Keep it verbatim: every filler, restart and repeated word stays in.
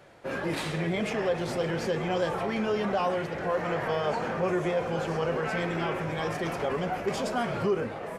The New Hampshire legislator said, you know, that three million dollars the Department of uh, Motor Vehicles or whatever is handing out from the United States government, it's just not good enough.